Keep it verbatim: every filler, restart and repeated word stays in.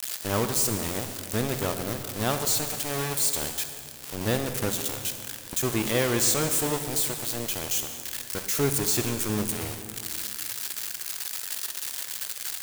Now it is the Mayor, then the Governor, now the Secretary of State, and then the President, until the air is so full of misrepresentation that truth is hidden from the view.